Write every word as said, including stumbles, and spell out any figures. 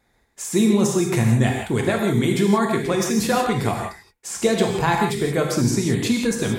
Seamlessly connect with every major marketplace and shopping cart. Schedule package pickups and see your cheapest and